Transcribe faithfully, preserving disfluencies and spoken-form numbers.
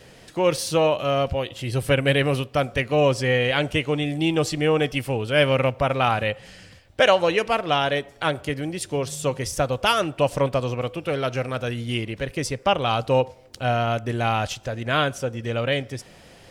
Discorso, uh, poi ci soffermeremo su tante cose, anche con il Nino Simeone tifoso, eh, vorrò parlare. Però voglio parlare anche di un discorso che è stato tanto affrontato soprattutto nella giornata di ieri, perché si è parlato uh, della cittadinanza di De Laurentiis